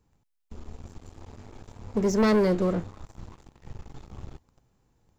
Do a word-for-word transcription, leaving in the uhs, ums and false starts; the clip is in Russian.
Безманная дура.